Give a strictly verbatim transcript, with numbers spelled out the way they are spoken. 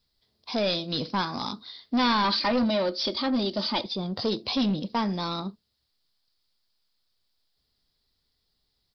配米饭了。那还有没有其他的一个海鲜可以配米饭呢？